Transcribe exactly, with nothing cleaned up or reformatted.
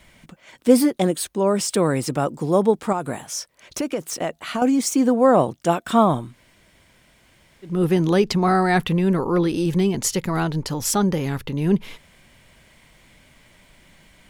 Visit and explore stories about global progress. Tickets at how do you see the world dot com. Move in late tomorrow afternoon or early evening and stick around until Sunday afternoon.